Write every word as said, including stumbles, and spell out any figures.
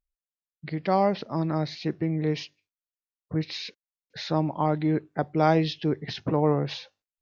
Guitars on a shipping list, which some argue applies to explorers.